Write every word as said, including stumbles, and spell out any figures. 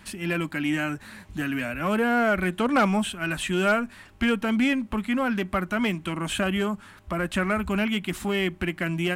en la localidad de Alvear. Ahora retornamos a la ciudad, pero también, ¿por qué no?, al departamento Rosario, para charlar con alguien que fue precandidato